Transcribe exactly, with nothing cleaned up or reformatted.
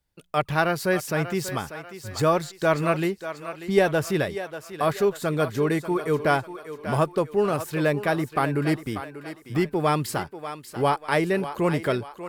अठार सय सैँतिसमा जर्ज टर्नरले पियादसीलाई अशोकसँग जोडेको एउटा महत्त्वपूर्ण श्रीलङ्काली पाण्डुलिपि दीपवाम्सा वा आइल्यान्ड क्रोनिकल